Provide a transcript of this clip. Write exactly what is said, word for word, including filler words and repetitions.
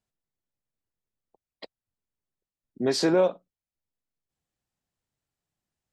Mesela